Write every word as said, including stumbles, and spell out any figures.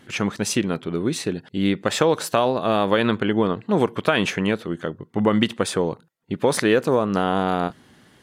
причем их насильно оттуда выселили. И поселок стал э, военным полигоном. Ну, Воркута ничего нету, и как бы побомбить поселок. И после этого на